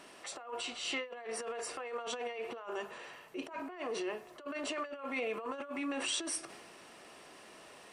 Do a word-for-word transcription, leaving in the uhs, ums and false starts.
kształcić się, realizować swoje marzenia i plany. I tak będzie. To będziemy robili, bo my robimy wszystko.